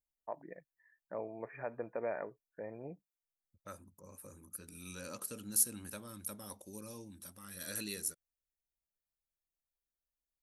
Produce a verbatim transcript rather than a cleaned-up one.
صعب يعني، او مفيش حد متابع قوي، فاهمني؟ فاهمك اه فاهمك ال- اكتر الناس اللي متابعه متابعه كوره ومتابعه يا اهلي يا زمالك.